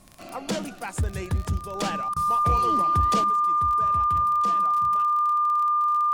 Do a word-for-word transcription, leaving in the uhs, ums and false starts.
I'm really fascinating to the letter. My all-around performance gets better and better. My